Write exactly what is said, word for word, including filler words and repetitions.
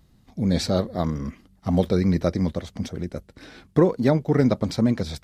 un ésser amb, amb molta dignitat i molta responsabilitat. Però hi ha un corrent de pensament que s'està